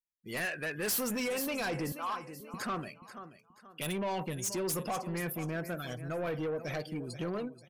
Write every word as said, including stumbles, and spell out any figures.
Yeah, th- this was the this ending was the I did not see coming. coming. coming. Kenny Malkin steals the puck from Anthony Mantha, and I have no idea what the heck he was doing.